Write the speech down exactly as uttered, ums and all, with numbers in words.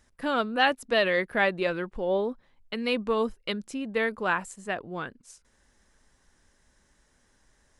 "Come, that's better," cried the other Pole, and they both emptied their glasses at once.